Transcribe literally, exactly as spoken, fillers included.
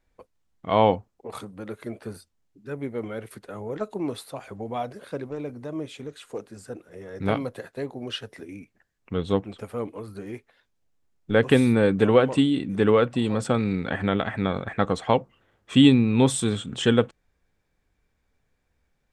اه. واخد بالك انت ز- ده بيبقى معرفة أولكم مش صاحب. وبعدين خلي بالك ده ما يشيلكش في وقت الزنقة، يعني ده لا، اما تحتاجه مش هتلاقيه. بالظبط. انت فاهم قصدي ايه؟ لكن بص طالما دلوقتي دلوقتي اتفضل. مثلا احنا، لا احنا احنا كاصحاب في نص شله